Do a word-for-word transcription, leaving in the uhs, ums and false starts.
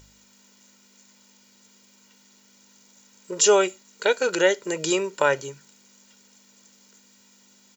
джой как играть на геймпаде